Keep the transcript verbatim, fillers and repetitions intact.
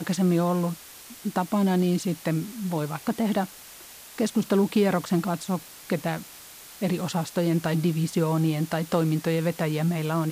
aikaisemmin ollut tapana, niin sitten voi vaikka tehdä keskustelukierroksen, katsoa ketä eri osastojen tai divisioonien tai toimintojen vetäjiä meillä on.